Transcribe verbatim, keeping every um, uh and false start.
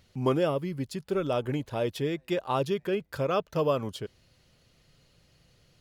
મને આવી વિચિત્ર લાગણી થાય છે કે આજે કંઈક ખરાબ થવાનું છે.